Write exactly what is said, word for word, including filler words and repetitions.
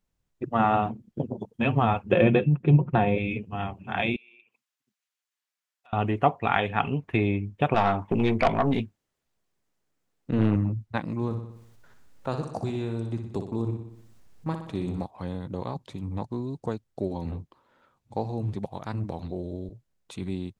Nhưng mà nếu mà để đến cái mức này mà phải uh, detox lại hẳn thì chắc là cũng nghiêm trọng lắm nhỉ. Ừ, nặng luôn. Tao thức khuya liên tục luôn. Mắt thì mỏi, đầu óc thì nó cứ quay cuồng. Có hôm thì bỏ ăn bỏ ngủ chỉ vì